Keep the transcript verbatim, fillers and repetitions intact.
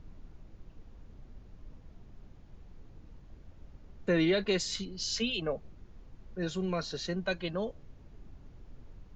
Te diría que sí, sí y no. Es un más sesenta que no.